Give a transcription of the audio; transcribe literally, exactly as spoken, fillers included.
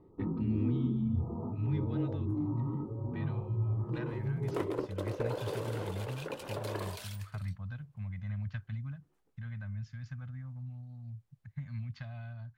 es como muy, muy bueno todo. Pero claro, yo creo que si, si lo hubiesen hecho solo una película, como Harry Potter, como que tiene muchas películas, creo que también se hubiese perdido como mucha